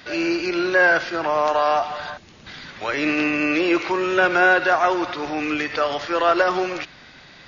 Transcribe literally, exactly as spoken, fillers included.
إلا فرارا وإني كلما دعوتهم لتغفر لهم